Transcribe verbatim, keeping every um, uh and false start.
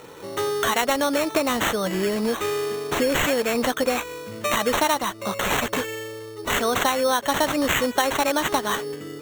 体のメンテナンスを理由にきゅう週連続で旅サラダを欠席。詳細を明かさずに心配されましたが、